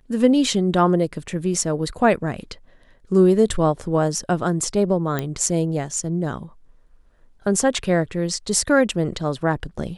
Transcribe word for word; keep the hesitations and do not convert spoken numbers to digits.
The Venetian Dominic of Treviso was quite right. Louis the Twelfth was of unstable mind, saying yes and no. On such characters, discouragement tells rapidly.